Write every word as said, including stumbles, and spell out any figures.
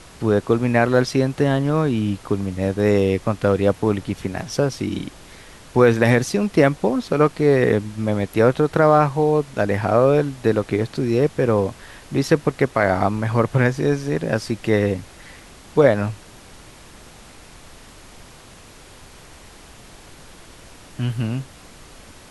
pude culminarlo al siguiente año y culminé de Contaduría Pública y Finanzas y pues la ejercí un tiempo, solo que me metí a otro trabajo alejado del- de lo que yo estudié, pero lo hice porque pagaban mejor, por así decir, así que bueno. Ujú.